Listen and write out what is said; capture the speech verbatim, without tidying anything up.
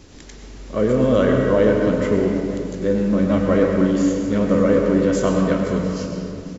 Or you know like riot control, then not enough riot police, then all the riot police just summon their clones.